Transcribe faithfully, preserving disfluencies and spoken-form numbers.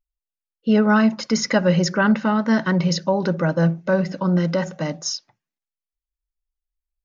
He arrived to discover his grandfather and his older brother both on their deathbeds.